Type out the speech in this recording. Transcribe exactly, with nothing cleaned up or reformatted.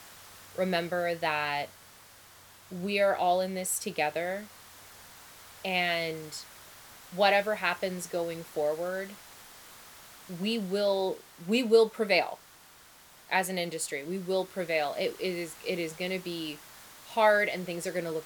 Remember that we are all in this together, and whatever happens going forward, we will we will prevail as an industry. We will prevail. It, it is it is going to be hard, and things are going to look